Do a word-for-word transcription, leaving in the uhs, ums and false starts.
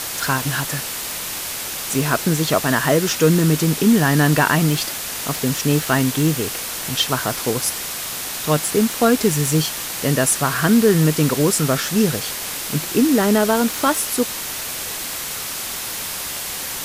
tragen hatte. Sie hatten sich auf eine halbe Stunde mit den Inlinern geeinigt, auf dem schneefreien Gehweg, ein schwacher Trost. Trotzdem freute sie sich, denn das Verhandeln mit den Großen war schwierig und Inliner waren fast so